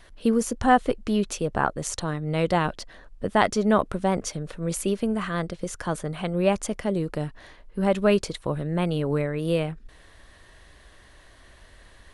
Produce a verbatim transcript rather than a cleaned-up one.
He was a perfect beauty about this time, no doubt, but that did not prevent him from receiving the hand of his cousin Henrietta Kaluga, who had waited for him many a weary year.